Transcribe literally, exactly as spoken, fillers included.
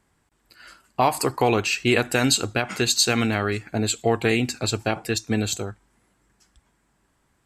After college, he attends a Baptist seminary and is ordained as a Baptist minister.